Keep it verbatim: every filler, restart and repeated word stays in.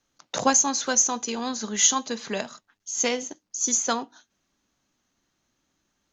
trois cent soixante et onze rue Chantefleur, seize, six cents